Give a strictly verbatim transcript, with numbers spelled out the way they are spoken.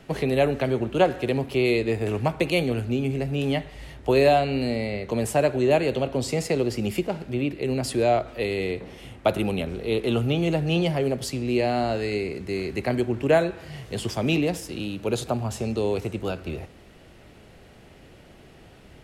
generar un cambio cultural. Queremos que desde los más pequeños, los niños y las niñas, puedan eh, comenzar a cuidar y a tomar conciencia de lo que significa vivir en una ciudad eh, patrimonial. Eh, en los niños y las niñas hay una posibilidad de, de, de cambio cultural en sus familias y por eso estamos haciendo este tipo de actividades.